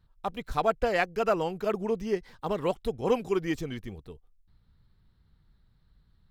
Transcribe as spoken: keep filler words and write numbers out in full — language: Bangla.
আপনি খাবারটায় একগাদা লঙ্কার গুঁড়ো দিয়ে আমার রক্ত গরম করে দিয়েছেন রীতিমতো!